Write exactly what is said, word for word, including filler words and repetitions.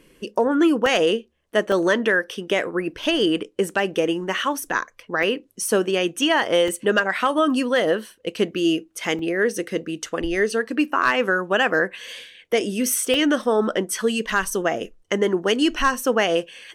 The only way that the lender can get repaid is by getting the house back, right? So the idea is no matter how long you live, it could be ten years, it could be twenty years, or it could be five or whatever, that you stay in the home until you pass away. And then when you pass away,